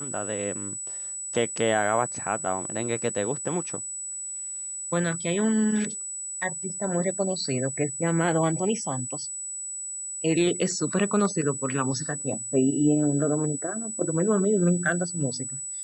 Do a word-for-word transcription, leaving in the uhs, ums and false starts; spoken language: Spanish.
banda de mm, que, que haga bachata o merengue que te guste mucho. Bueno, aquí hay un artista muy reconocido que es llamado Anthony Santos. Él es súper reconocido por la música que hace y, y en lo dominicano, por lo menos a mí me encanta su música.